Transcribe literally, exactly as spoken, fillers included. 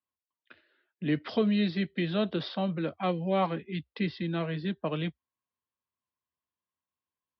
Les premiers épisodes semblent avoir été scénarisés par l'époux.